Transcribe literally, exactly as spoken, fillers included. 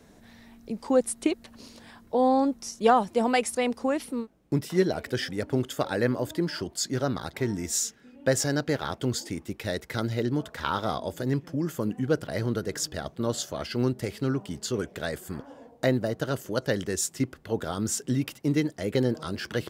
Ein kurzer Tipp. Und ja, die haben mir extrem geholfen. Und hier lag der Schwerpunkt vor allem auf dem Schutz ihrer Marke Liss. Bei seiner Beratungstätigkeit kann Helmut Karer auf einen Pool von über dreihundert Experten aus Forschung und Technologie zurückgreifen. Ein weiterer Vorteil des T I P-Programms liegt in den eigenen Ansprechpartnern